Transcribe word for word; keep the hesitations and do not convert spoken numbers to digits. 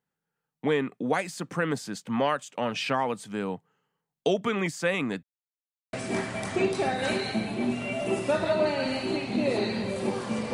when white supremacists marched on Charlottesville, openly saying that featuring